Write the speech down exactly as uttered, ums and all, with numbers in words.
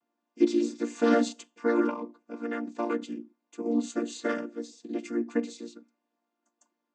It is the first prologue of an anthology to also serve as literary criticism.